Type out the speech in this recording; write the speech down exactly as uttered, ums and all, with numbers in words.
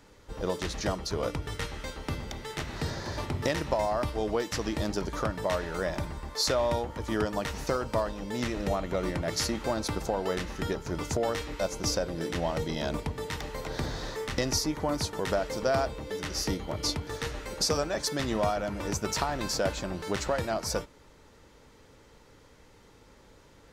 it'll just jump to it. End bar will wait till the end of the current bar you're in. So if you're in like the third bar and you immediately want to go to your next sequence before waiting to get through the fourth, that's the setting that you want to be in. In sequence, we're back to that, into the sequence. So the next menu item is the timing section, which right now it's set